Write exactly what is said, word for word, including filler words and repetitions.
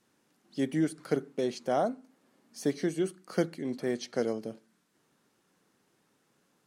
yedi yüz kırk beşten sekiz yüz kırk üniteye çıkarıldı.